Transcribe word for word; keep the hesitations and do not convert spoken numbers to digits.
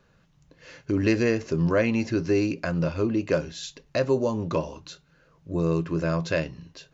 who liveth and reigneth with thee and the Holy Ghost, ever one God, world without end.